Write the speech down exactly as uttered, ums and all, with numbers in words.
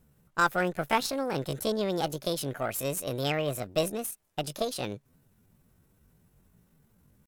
offering professional and continuing education courses in the areas of business, education,